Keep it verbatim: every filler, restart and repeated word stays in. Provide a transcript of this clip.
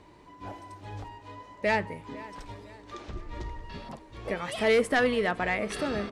Espérate. Que gastaré esta habilidad para esto, a ver.